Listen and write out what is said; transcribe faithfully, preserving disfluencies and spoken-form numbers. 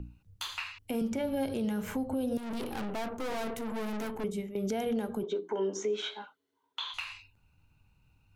Entebbe ina fukwe nyingi ambapo watu huenda kujivinjari na kujipumzisha.